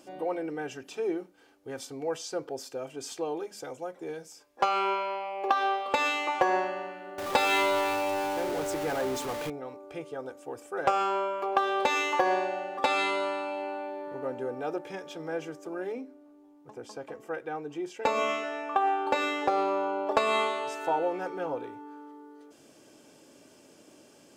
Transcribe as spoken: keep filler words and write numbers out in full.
Going into measure two, we have some more simple stuff, just slowly, sounds like this. And once again, I use my pinky on that fourth fret. We're going to do another pinch in measure three with our second fret down the G string. Just following that melody.